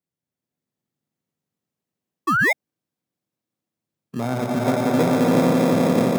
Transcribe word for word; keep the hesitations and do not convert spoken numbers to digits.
ما